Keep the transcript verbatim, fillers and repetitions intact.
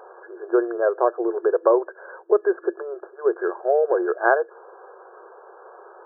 If you're joining me now to talk a little bit about what this could mean to you at your home or your attic.